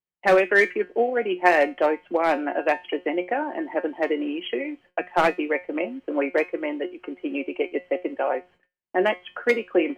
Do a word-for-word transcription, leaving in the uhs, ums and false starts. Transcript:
However, if you've already had dose one of AstraZeneca and haven't had any issues, ACAGI recommends, and we recommend that you continue to get your second dose. And that's critically important